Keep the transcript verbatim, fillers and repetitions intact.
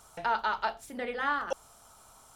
เอ่อเอ่อซินเดอเรลล่า